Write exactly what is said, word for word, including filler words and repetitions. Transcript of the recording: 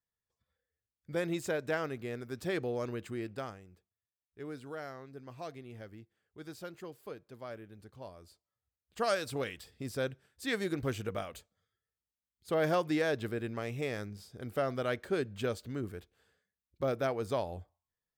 Then he sat down again at the table on which we had dined. It was round and mahogany-heavy, with a central foot divided into claws. "Try its weight," he said. "See if you can push it about." So I held the edge of it in my hands and found that I could just move it. But that was all.